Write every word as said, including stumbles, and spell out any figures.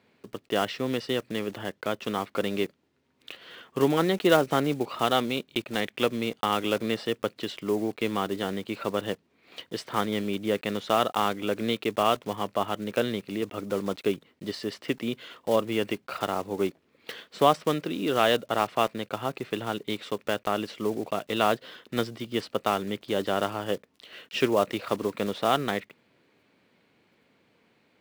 प्रत्याशियों में से अपने विधायक का चुनाव करेंगे। रोमानिया की राजधानी बुखारा में एक नाइट क्लब में आग लगने से पच्चीस लोगों के मारे जाने की खबर है। स्थानीय मीडिया के अनुसार आग लगने के बाद वहां बाहर निकलने के लिए भगदड़ मच गई, जिससे स्थिति और भी अधिक खराब हो गई। स्वास्थ्य मंत्री रायद अराफात ने कहा कि फिलहाल एक सौ पैंतालीस लोगों का इलाज नजदीकी अस्पताल में किया जा रहा है। शुरुआती खबरों के अनुसार नाइट